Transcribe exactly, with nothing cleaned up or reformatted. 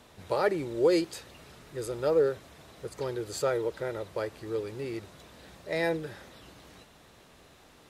Body weight is another that's going to decide what kind of bike you really need. And